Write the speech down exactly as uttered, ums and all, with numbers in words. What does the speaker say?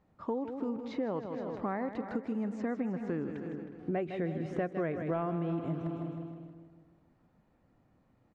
Cold food chilled prior to cooking and serving the food. Make sure you separate raw meat and